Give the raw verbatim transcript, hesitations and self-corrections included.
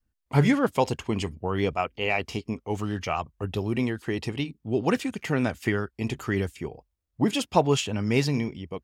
Have you ever felt a twinge of worry about A I taking over your job or diluting your creativity? Well, what if you could turn that fear into creative fuel? We've just published an amazing new ebook